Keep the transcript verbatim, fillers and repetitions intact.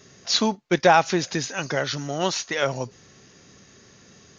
Dazu bedarf es des Engagements der Europäischen